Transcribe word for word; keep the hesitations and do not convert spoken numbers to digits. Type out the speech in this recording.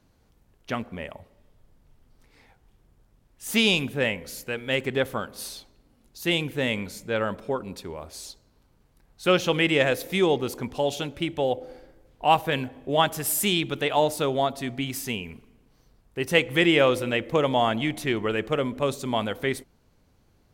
Junk mail. Seeing things that make a difference. Seeing things that are important to us. Social media has fueled this compulsion. People often want to see, but they also want to be seen. They take videos and they put them on YouTube, or they put them, post them on their Facebook.